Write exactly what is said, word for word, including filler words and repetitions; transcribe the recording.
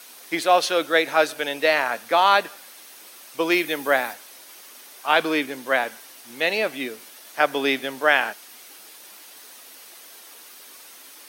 He's also a great husband and dad. God believed in Brad. I believed in Brad. Many of you have believed in Brad.